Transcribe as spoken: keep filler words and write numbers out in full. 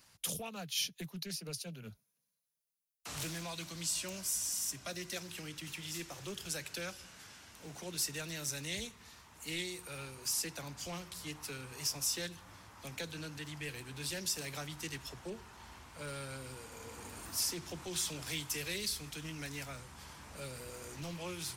trois matchs. Écoutez Sébastien Deneux. De mémoire de commission, ce n'est pas des termes qui ont été utilisés par d'autres acteurs au cours de ces dernières années et euh, c'est un point qui est euh, essentiel dans le cadre de notre délibéré. Le deuxième, c'est la gravité des propos. Euh, ces propos sont réitérés, sont tenus de manière euh, nombreuse